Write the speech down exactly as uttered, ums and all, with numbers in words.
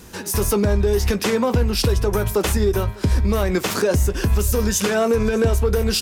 Ist das am Ende echt kein Thema, wenn du schlechter rappst als jeder? Meine Fresse, was soll ich lernen? Lern erstmal deine